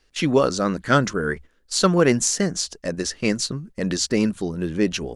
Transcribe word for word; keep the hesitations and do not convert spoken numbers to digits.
She was, on the contrary, somewhat incensed at this handsome and disdainful individual,